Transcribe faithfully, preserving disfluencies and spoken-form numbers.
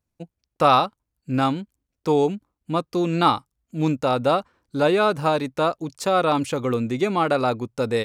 ತ, ನಂ, ತೋಂ ಮತ್ತು ನ ಮುಂತಾದ ಲಯಾಧಾರಿತ ಉಚ್ಚಾರಾಂಶಗಳೊಂದಿಗೆ ಮಾಡಲಾಗುತ್ತದೆ.